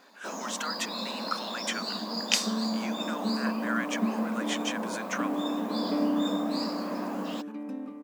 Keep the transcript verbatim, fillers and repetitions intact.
or start to name call each other, you know that marriage or relationship is in trouble.